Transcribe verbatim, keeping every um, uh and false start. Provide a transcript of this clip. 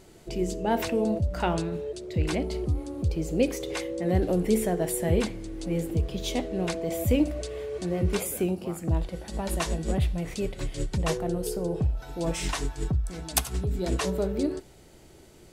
It is bathroom cum toilet. It is mixed. And then on this other side, there's the kitchen, no, the sink. And then this sink is multi-purpose. I can brush my feet and I can also wash. I'll give you an overview.